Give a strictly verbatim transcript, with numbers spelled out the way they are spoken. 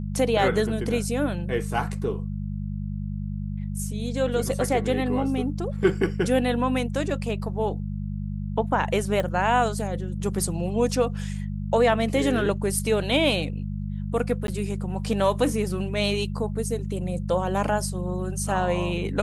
Sería Pero desnutrición. Exacto. Sí, yo lo yo sé. No o sé sea, yo en el momento, yo en el momento, yo quedé como, opa, es verdad, o sea, yo, yo peso mucho. Ok, Obviamente yo no lo cuestioné, porque pues yo dije como que no, pues si es un médico, pues él tiene toda la razón, no, sabe lo